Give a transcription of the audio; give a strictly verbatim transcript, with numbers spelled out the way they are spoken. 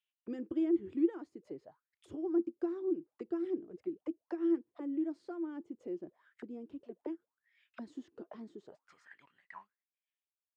Men Brian lytter også til Tessa. Tro mig, det gør hun. Det gør han, undskyld. Det gør han. Han lytter så meget til Tessa, fordi han kan ikke lade være. Og han synes, han synes også, Tessa er lidt lækker.